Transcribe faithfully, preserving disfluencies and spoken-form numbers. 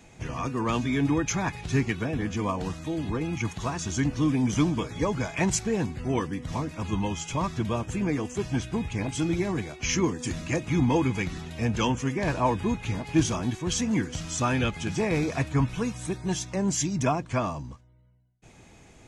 Jog around the indoor track. Take advantage of our full range of classes including Zumba, yoga, and spin. Or be part of the most talked about female fitness boot camps in the area, sure to get you motivated. And don't forget our boot camp designed for seniors. Sign up today at complete fitness n c dot com.